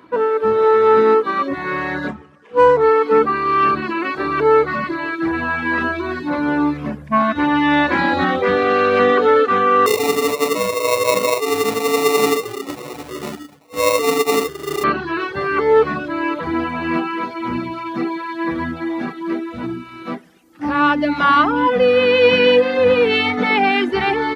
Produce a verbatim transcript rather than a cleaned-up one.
Kad mali ne zre